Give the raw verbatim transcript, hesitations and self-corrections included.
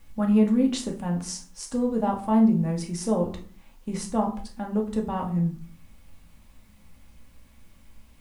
When he had reached the fence, still without finding those he sought, he stopped and looked about him.